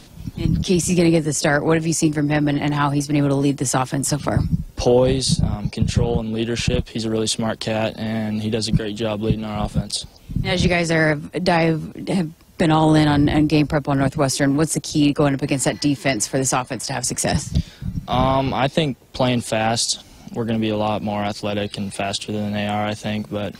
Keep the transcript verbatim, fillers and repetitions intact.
And Casey's going to get the start. What have you seen from him and, and how he's been able to lead this offense so far? Poise, um, control, and leadership. He's a really smart cat, and he does a great job leading our offense. As you guys are dive, have been all in on, on game prep on Northwestern, what's the key going up against that defense for this offense to have success? Um, I think playing fast. We're going to be a lot more athletic and faster than they are, I think, but